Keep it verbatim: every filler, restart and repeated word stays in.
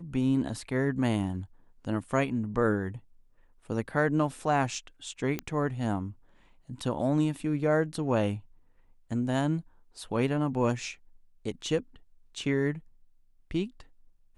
being a scared man than a frightened bird, for the cardinal flashed straight toward him until only a few yards away, and then, swayed on a bush, it chipped, cheered, peeked,